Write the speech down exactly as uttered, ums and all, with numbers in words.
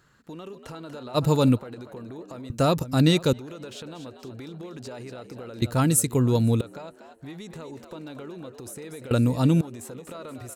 ಪುನರುತ್ಥಾನದ ಲಾಭವನ್ನು ಪಡೆದುಕೊಂಡು ಅಮಿತಾಭ್ ಅನೇಕ ದೂರದರ್ಶನ ಮತ್ತು ಬಿಲ್ಬೋರ್ಡ್ ಜಾಹೀರಾತುಗಳಲ್ಲಿ ಕಾಣಿಸಿಕೊಳ್ಳುವ ಮೂಲಕ ವಿವಿಧ ಉತ್ಪನ್ನಗಳು ಮತ್ತು ಸೇವೆಗಳನ್ನು ಅನುಮೋದಿಸಲು ಪ್ರಾರಂಭಿಸಿದರು.